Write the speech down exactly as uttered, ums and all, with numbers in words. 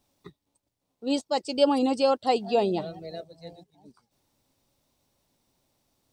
વીસ પચીસ મહિનો જેવો થઈ ગયો અહીંયા।